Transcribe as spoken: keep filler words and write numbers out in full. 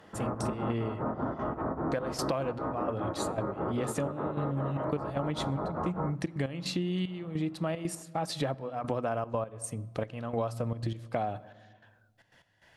sem ter... pela história do Valorant, sabe? Ia ser um, uma coisa realmente muito intrigante e um jeito mais fácil de abordar a lore, assim, pra quem não gosta muito de ficar